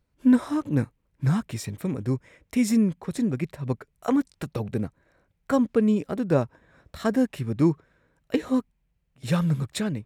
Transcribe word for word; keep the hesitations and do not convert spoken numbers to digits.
ꯅꯍꯥꯛꯅ ꯅꯍꯥꯛꯀꯤ ꯁꯦꯟꯐꯝ ꯑꯗꯨ ꯊꯤꯖꯤꯟ-ꯈꯣꯠꯆꯤꯟꯕꯒꯤ ꯊꯕꯛ ꯑꯃꯠꯇ ꯇꯧꯗꯅ ꯀꯝꯄꯅꯤ ꯑꯗꯨꯗ ꯊꯥꯗꯈꯤꯕꯗꯨ ꯑꯩꯍꯥꯛ ꯌꯥꯝꯅ ꯉꯛꯆꯥꯟꯅꯩ ꯫